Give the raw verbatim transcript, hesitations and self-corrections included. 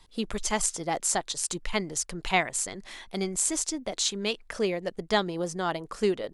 He protested at such a stupendous comparison, and insisted that she make clear that the dummy was not included.